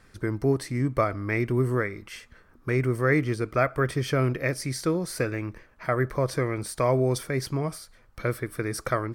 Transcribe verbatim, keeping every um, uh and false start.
has been brought to you by Made with Rage. Made with Rage is a black British owned Etsy store selling Harry Potter and Star Wars face masks, perfect for this current